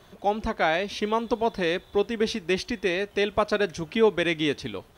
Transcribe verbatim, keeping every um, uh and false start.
কম থাকায় সীমান্ত পথে প্রতিবেশী দেশটিতে তেল পাচারের ঝুঁকিও বেড়ে গিয়েছিল।